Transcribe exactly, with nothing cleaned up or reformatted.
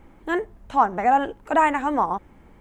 งั้นถอนไปก็ได้นะคะหมอ